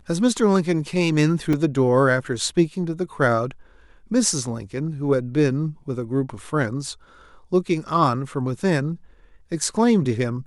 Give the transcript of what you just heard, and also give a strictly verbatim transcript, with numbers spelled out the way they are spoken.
As Mister Lincoln came in through the door after speaking to the crowd, Missus Lincoln, who had been, with a group of friends, looking on from within, exclaimed to him,